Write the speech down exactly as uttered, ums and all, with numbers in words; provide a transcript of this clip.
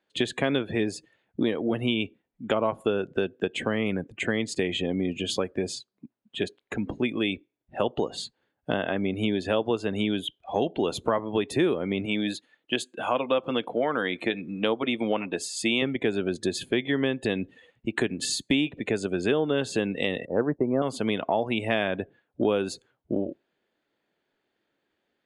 just kind of his, you know, when he got off the, the, the train at the train station, I mean, just like this, just completely helpless. Uh, I mean, he was helpless and he was hopeless probably too. I mean, he was just huddled up in the corner. He couldn't, nobody even wanted to see him because of his disfigurement, and he couldn't speak because of his illness and, and everything else. I mean, all he had was